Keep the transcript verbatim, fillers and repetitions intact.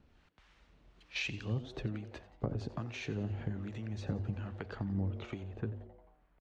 She loves to read, but is unsure how reading is helping her become more creative.